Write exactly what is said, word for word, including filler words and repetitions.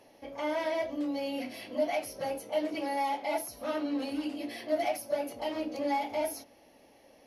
At me, never expect anything less from me. Never expect anything less.